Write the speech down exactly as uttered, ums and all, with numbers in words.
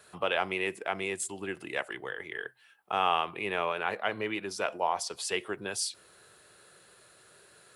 But I mean, it's I mean, it's literally everywhere here. Um, you know, and I, I maybe it is that loss of sacredness